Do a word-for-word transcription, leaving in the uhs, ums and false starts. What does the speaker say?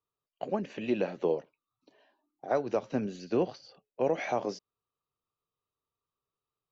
Qwan fell-i lehdur, ɛawdeɣ tamezduɣt, ruḥeɣ zzit.